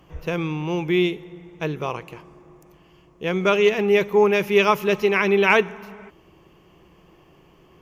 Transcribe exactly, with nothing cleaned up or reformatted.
تم بالبركة. ينبغي أن يكون في غفلة عن العد